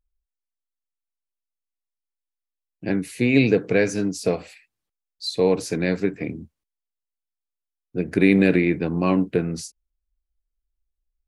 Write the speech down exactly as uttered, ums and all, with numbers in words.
And feel the presence of Source in everything. The greenery, the mountains,